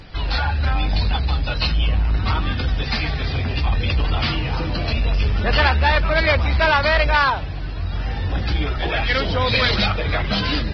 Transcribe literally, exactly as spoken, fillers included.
Ya te la cae, pero le quita la verga. Quiero un show, güey.